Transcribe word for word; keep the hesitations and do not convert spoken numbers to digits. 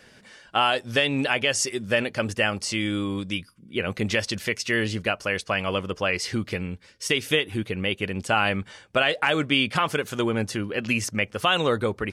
Uh, then I guess it, then it comes down to the, you know, congested fixtures. You've got players playing all over the place who can stay fit, who can make it in time. But I, I would be confident for the women to at least make the final or go pretty